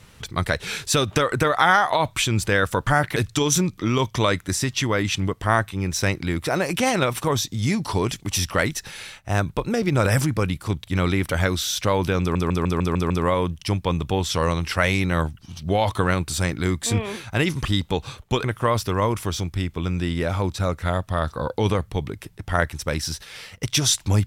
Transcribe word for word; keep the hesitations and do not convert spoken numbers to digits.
Okay, so there there are options there for parking. It doesn't look like the situation with parking in Saint Luke's. And again, of course, you could, which is great, um, but maybe not everybody could, you know, leave their house, stroll down the, the, the, the, the, the road, jump on the bus or on a train or walk around to Saint Luke's. Mm. And, and even people putting across the road for some people in the uh, hotel car park or other public parking spaces, it just might